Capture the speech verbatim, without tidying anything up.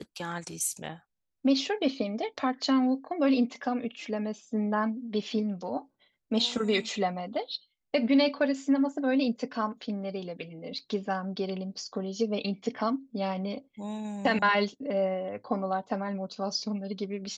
tanıdık geldi ismi. Meşhur bir filmdir. Park Chan-wook'un böyle intikam üçlemesinden bir film bu. Meşhur bir Hmm, üçlemedir. Ve Güney Kore sineması böyle intikam filmleriyle bilinir. Gizem, gerilim, psikoloji ve intikam yani hmm. temel e, konular, temel motivasyonları gibi bir